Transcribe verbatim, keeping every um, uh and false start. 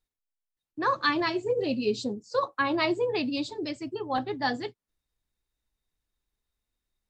Now ionizing radiation. So ionizing radiation, basically what it does, it